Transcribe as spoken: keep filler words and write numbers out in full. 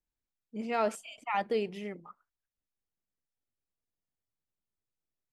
你是要线下对峙吗？